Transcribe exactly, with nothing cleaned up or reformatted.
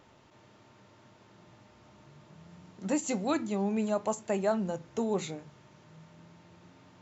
да сегодня у меня постоянно тоже